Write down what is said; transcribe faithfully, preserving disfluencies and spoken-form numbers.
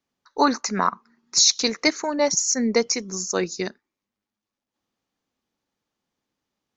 Uletma teckel tafunast send ad tt-id-tẓẓeg.